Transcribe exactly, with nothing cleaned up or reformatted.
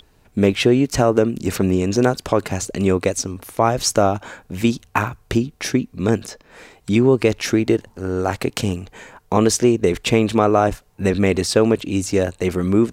Make sure you tell them you're from the Ins and Outs podcast and you'll get some five-star V I P treatment. You will get treated like a king. Honestly, they've changed my life. They've made it so much easier. They've removed